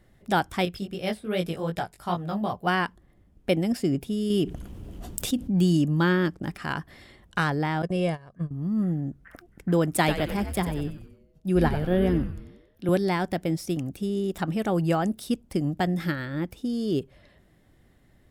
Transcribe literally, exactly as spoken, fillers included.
ดอท ไทย พี บี เอส เรดิโอ ดอท คอม ต้องบอกว่าเป็นหนังสือที่ที่ดีมากนะคะอ่านแล้วเนี่ยโดนใจกระแทกใจอยู่หลายเรื่องล้วนแล้วแต่เป็นสิ่งที่ทำให้เราย้อนคิดถึงปัญหาที่